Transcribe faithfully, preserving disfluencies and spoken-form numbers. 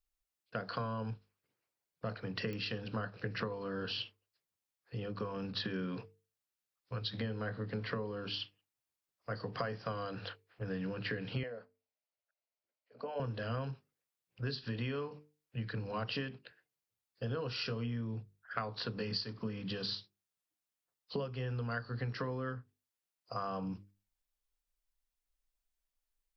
dot com, documentations, microcontrollers, and you'll go into, once again, microcontrollers, MicroPython, and then once you're in here, you go on down. This video, you can watch it, and it'll show you how to basically just plug in the microcontroller. Um,